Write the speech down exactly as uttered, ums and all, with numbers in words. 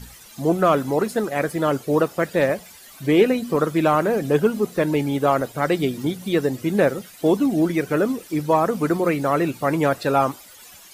முன்னாள் மொரிசன் அரசினால் போடப்பட்ட வேலை தொடர்பிலான நெகிழ்வுத்தன்மை மீதான தடையை நீக்கியதன் பின்னர் பொது ஊழியர்களும் இவ்வாறு விடுமுறை நாளில் பணியாற்றலாம்.